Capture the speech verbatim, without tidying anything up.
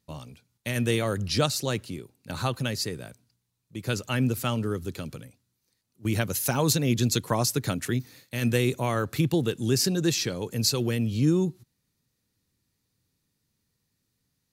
Bond. And they are just like you. Now, how can I say that? Because I'm the founder of the company. We have a thousand agents across the country, and they are people that listen to this show. And so when you